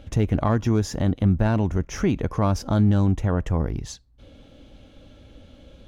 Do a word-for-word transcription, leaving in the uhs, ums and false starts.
take an arduous and embattled retreat across unknown territories.